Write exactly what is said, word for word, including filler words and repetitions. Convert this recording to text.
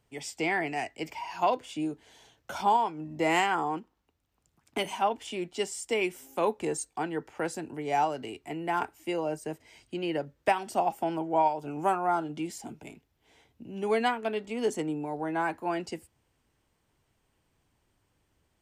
you're staring at. It helps you calm down. It helps you just stay focused on your present reality and not feel as if you need to bounce off on the walls and run around and do something. We're not going to do this anymore. We're not going to